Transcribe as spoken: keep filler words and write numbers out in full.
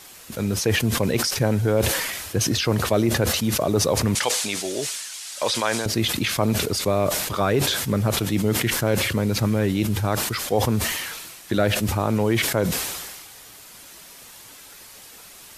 eine Session von extern hört, das ist schon qualitativ alles auf einem Top-Niveau. Aus meiner Sicht, ich fand, es war breit. Man hatte die Möglichkeit, ich meine, das haben wir jeden Tag besprochen, vielleicht ein paar Neuigkeiten